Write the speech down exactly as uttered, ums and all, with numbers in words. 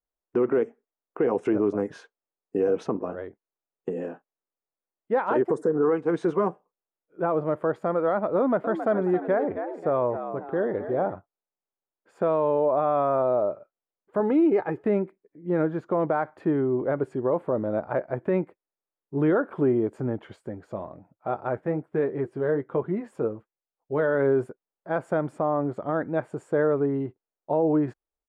They were great. Great all three of those nights. Yeah, there was some bad. Right. Yeah. Yeah. Was that your first time at the Roundhouse as well? That was my first time at the Roundhouse. That was my first was my time first in the U K. U K. So, so, like, period. period. Yeah. So, uh, for me, I think, you know, just going back to Embassy Row for a minute, I, I think lyrically it's an interesting song. Uh, I think that it's very cohesive, whereas S M songs aren't necessarily always